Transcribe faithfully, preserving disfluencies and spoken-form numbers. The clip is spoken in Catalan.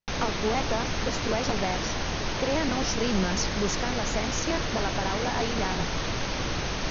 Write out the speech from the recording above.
El poeta destrueix el vers, crea nous ritmes buscant l'essència de la paraula aïllada.